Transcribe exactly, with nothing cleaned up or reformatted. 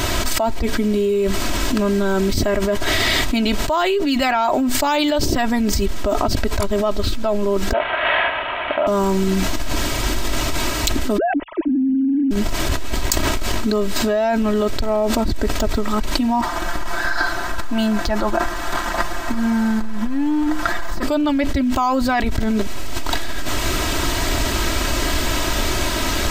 fatte, quindi non mi serve. Quindi poi vi darà un file sette zip. Aspettate, vado su download. um, dov'è? Non lo trovo, aspettate un attimo. Minchia, dov'è? Mm-hmm. Secondo metto in pausa, riprendo.